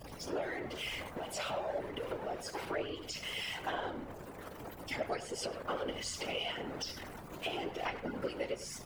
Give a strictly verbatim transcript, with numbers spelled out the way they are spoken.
what's learned, what's hard, what's great. Um, her voice is so honest, and and I believe that it's